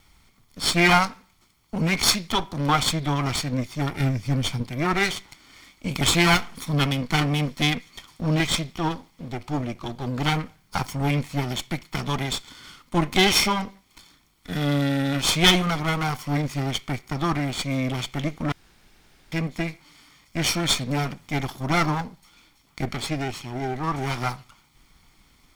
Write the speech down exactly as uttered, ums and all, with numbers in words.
sea un éxito como ha sido las ediciones anteriores y que sea fundamentalmente un éxito de público, con gran afluencia de espectadores, porque eso, eh, si hay una gran afluencia de espectadores y las películas gente, eso es señal que el jurado que preside Xavier Elorriaga